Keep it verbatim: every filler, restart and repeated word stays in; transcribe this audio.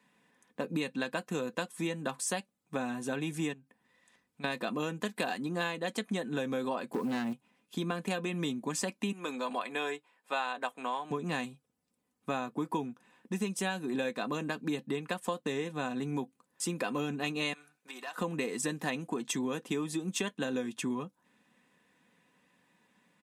đặc biệt là các thừa tác viên đọc sách và giáo lý viên. Ngài cảm ơn tất cả những ai đã chấp nhận lời mời gọi của Ngài khi mang theo bên mình cuốn sách tin mừng ở mọi nơi và đọc nó mỗi ngày. Và cuối cùng, Đức Thánh Cha gửi lời cảm ơn đặc biệt đến các phó tế và linh mục. Xin cảm ơn anh em vì đã không để dân thánh của Chúa thiếu dưỡng chất là lời Chúa.